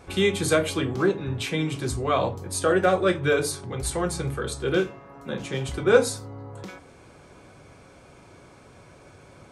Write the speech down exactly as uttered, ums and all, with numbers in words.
P H is actually written changed as well. It started out like this when Sorensen first did it, and then it changed to this.